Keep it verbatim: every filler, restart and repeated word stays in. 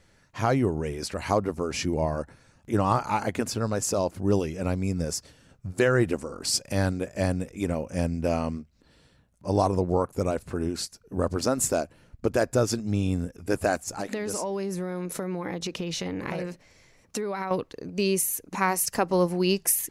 how you were raised or how diverse you are. You know, I, I consider myself really, and I mean this, very diverse. And, and you know, and um, a lot of the work that I've produced represents that. But that doesn't mean that that's... I There's just, always room for more education. Right. I've, throughout these past couple of weeks,